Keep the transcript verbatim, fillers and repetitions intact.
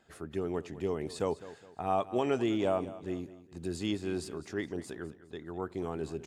for doing what you're doing. So uh, one of the, um, the the diseases or treatments that you're that you're working on is the